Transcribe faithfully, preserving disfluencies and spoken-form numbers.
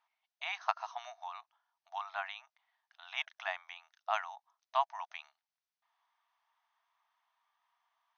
এই শাখাসমূহ হ'ল bouldering, lead climbing আৰু টপ ৰোপিং।